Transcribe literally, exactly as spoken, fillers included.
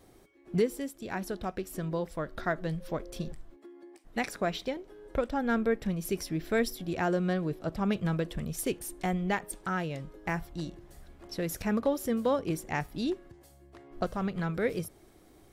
This is the isotopic symbol for carbon fourteen. Next question. Proton number twenty-six refers to the element with atomic number twenty-six, and that's iron, Fe. So its chemical symbol is Fe. Atomic number is